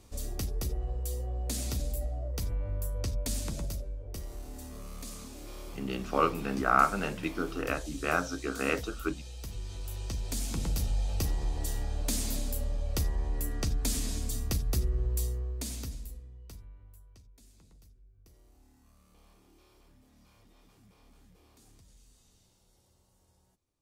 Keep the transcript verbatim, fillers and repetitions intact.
In den folgenden Jahren entwickelte er diverse Geräte für die